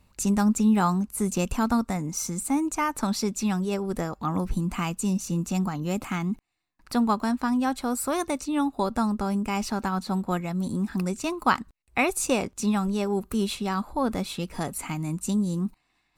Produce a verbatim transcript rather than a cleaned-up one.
京东金融、字节跳动等十三家从事金融业务的网络平台进行监管约谈。中国官方要求所有的金融活动都应该受到中国人民银行的监管，而且金融业务必须要获得许可才能经营。